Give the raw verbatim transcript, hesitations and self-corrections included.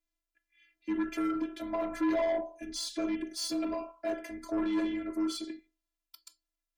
He returned to Montreal and studied cinema at Concordia University.